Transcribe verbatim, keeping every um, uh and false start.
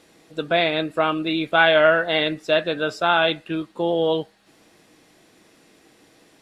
the pan from the fire and set it aside to cool.